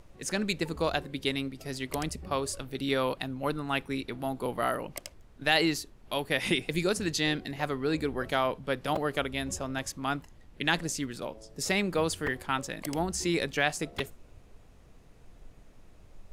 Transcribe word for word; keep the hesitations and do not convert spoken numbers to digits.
It's going to be difficult at the beginning because you're going to post a video and more than likely it won't go viral. That is okay. If you go to the gym and have a really good workout but don't work out again until next month, you're not going to see results. The same goes for your content. You won't see a drastic difference